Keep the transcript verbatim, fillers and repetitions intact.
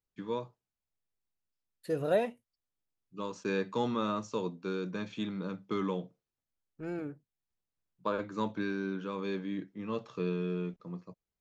tu vois? C'est vrai? Genre, c'est comme un sorte de- d'un film un peu long. Hmm. Par exemple, j'avais vu une autre, euh, comment ça s'appelle?